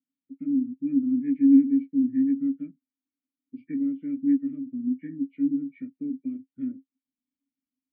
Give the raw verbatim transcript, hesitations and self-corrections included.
तथा महात्मा गांधी जी ने भी इसको नहीं लिखा था। उसके बाद से आपने कहा बंकिम चंद्र चट्टोपाध्याय।